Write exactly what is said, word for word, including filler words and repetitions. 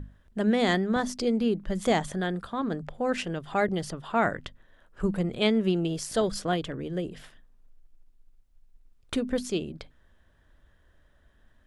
The man must indeed possess an uncommon portion of hardness of heart, who can envy me so slight a relief. To proceed.